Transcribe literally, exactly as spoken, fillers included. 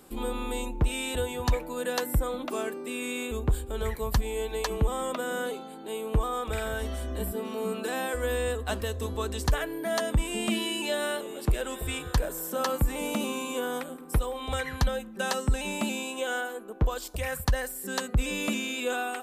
Me mentiram e o meu coração partiu. Eu não confio em nenhum homem, nenhum homem. Nesse mundo é real. Até tu podes estar na minha, mas quero ficar sozinha. Só uma noite da linha, depois esquece desse dia.